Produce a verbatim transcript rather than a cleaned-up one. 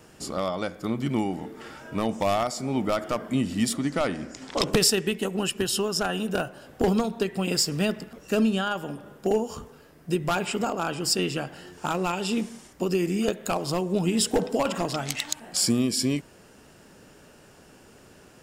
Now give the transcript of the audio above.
Alertando de novo, não passe no lugar que está em risco de cair. Eu percebi que algumas pessoas ainda, por não ter conhecimento, caminhavam por debaixo da laje, ou seja, a laje poderia causar algum risco ou pode causar risco. Sim, sim.